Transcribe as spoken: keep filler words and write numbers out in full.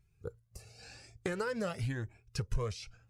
And I'm not here to push